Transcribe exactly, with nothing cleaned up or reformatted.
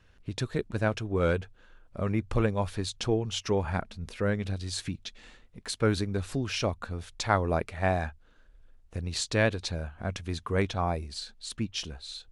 He took it without a word, only pulling off his torn straw hat and throwing it at his feet, exposing the full shock of tow-like hair. Then he stared at her out of his great eyes, speechless.